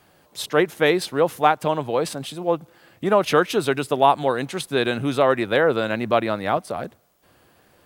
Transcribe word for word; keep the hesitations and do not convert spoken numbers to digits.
straight face, real flat tone of voice. And she said, well, you know, churches are just a lot more interested in who's already there than anybody on the outside.